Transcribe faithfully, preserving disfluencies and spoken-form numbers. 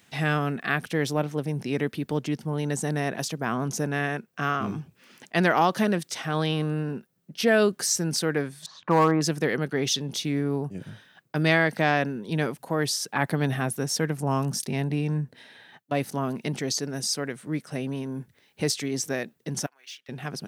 town actors, a lot of living theater people. Judith Malina's in it, Esther Ballin's in it. Um, mm. And they're all kind of telling jokes and sort of stories of their immigration to yeah. America. And, you know, of course, Ackerman has this sort of long-standing, lifelong interest in this sort of reclaiming histories that in some ways she didn't have as much